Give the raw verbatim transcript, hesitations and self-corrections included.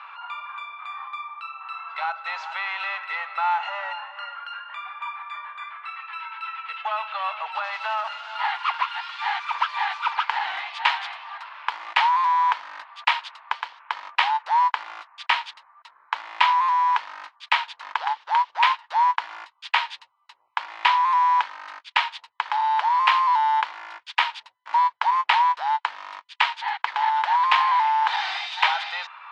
Got this feeling in my head. It won't go away now.